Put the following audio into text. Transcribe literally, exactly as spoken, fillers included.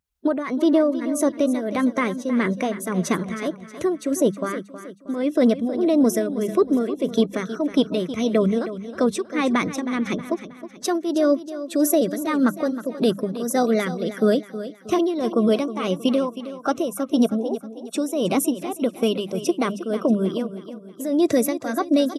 Một đoạn video ngắn do tê en đăng tải trên mạng kèm dòng trạng thái thương chú rể quá. Mới vừa nhập ngũ nên một giờ mười phút mới về kịp và không kịp để thay đồ nữa. Cầu chúc hai bạn trăm năm hạnh phúc. Trong video, chú rể vẫn đang mặc quân phục để cùng cô dâu làm lễ cưới. Theo như lời của người đăng tải video, có thể sau khi nhập ngũ, chú rể đã xin phép được về để tổ chức đám cưới cùng người yêu. Dường như thời gian quá gấp nên khi